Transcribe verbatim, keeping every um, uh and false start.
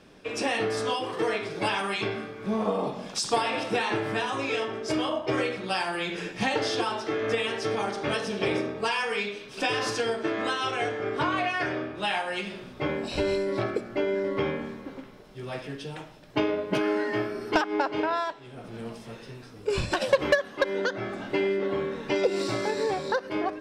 ten, smoke break, Larry. Oh, spike that Valium, smoke break, Larry. Headshots, dance cards, resumes, Larry. Faster, louder, higher, Larry. You like your job? You have no fucking clue.